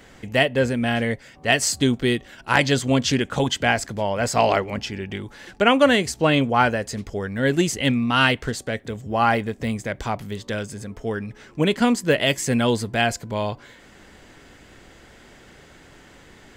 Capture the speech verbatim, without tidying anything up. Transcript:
That doesn't matter. That's stupid. I just want you to coach basketball. That's all I want you to do. But I'm going to explain why that's important, or at least in my perspective, why the things that Popovich does is important. When it comes to the X and O's of basketball,